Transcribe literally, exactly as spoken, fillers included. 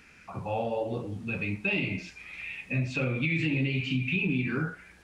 of all living things. And so using an A T P meter